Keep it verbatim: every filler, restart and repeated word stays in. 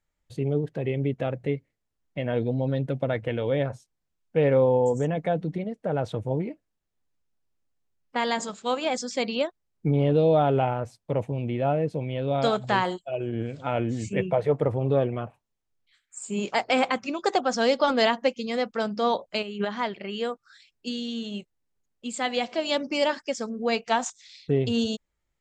Sí me gustaría invitarte en algún momento para que lo veas. Pero ven acá, ¿tú tienes talasofobia? Talasofobia, eso sería ¿Miedo a las profundidades o miedo a- al, total. al al Sí. espacio profundo del mar? Sí, a, eh, ¿a ti nunca te pasó que cuando eras pequeño de pronto eh, ibas al río y, y sabías que habían piedras que son huecas Sí.